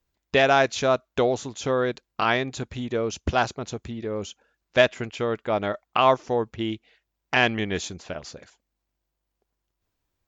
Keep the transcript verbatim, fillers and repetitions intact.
dead-eyed shot, dorsal turret, ion torpedoes, plasma torpedoes, veteran turret gunner, R four P, and munitions failsafe.